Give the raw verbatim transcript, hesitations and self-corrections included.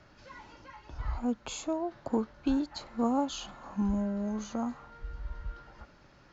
хочу купить вашего мужа